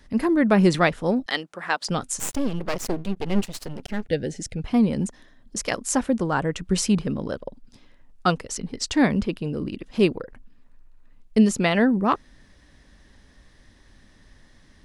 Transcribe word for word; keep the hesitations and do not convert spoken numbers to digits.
Encumbered by his rifle, and perhaps not sustained by so deep an interest in the captive as his companions, the scout suffered the latter to precede him a little, Uncas in his turn taking the lead of Heyward. In this manner, Rob